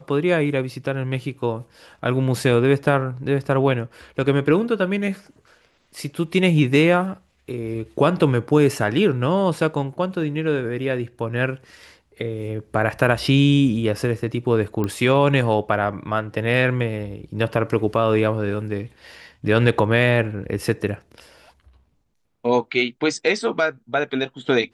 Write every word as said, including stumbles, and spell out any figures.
podría ir a visitar en México algún museo, debe estar, debe estar bueno. Lo que me pregunto también es si tú tienes idea eh, cuánto me puede salir, ¿no? O sea, con cuánto dinero debería disponer eh, para estar allí y hacer este tipo de excursiones o para mantenerme y no estar preocupado, digamos, de dónde, de dónde comer, etcétera. Ok, pues eso va, va a depender justo de